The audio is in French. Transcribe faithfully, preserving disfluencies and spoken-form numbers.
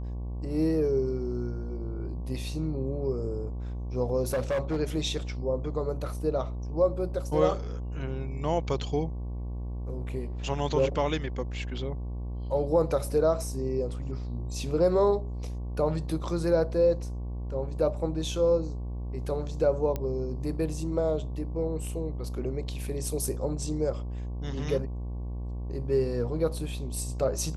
et euh, des films où, euh, genre, euh, ça fait un peu réfléchir, tu vois, un peu comme Interstellar. Tu vois un peu Ouais, Interstellar? euh, non, pas trop. Ok. J'en ai entendu parler, mais pas plus que ça. En gros, Interstellar, c'est un truc de fou. Si vraiment t'as envie de te creuser la tête, t'as envie d'apprendre des choses, et t'as envie d'avoir euh, des belles images, des bons sons, parce que le mec qui fait les sons, c'est Hans Zimmer, le gars Mhm. des- eh ben, regarde ce film. Si t'as, si